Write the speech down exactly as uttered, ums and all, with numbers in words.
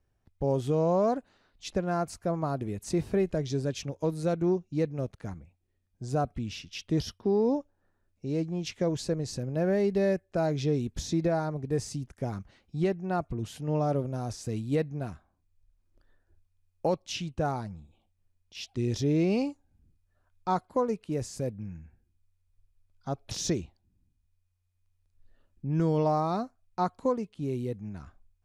Pozor, čtrnáctka má dvě cifry, takže začnu odzadu jednotkami. Zapíši čtyřku, jednička už se mi sem nevejde, takže ji přidám k desítkám. jedna plus nula rovná se jedna. Odčítání čtyři a kolik je sedm? A tři. nula a kolik je jedna?